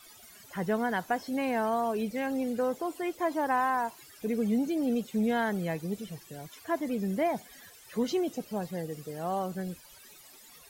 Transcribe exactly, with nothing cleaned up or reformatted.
다정한 아빠시네요. 이주영 님도 소 스윗하셔라. 그리고 윤지 님이 중요한 이야기 해주셨어요. 축하드리는데 조심히 체포하셔야 된대요. 그러니까